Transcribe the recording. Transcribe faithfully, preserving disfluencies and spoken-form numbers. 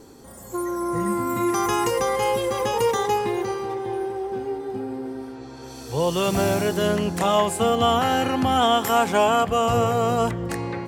Бұл өмірдің таусылар ма ғажабы,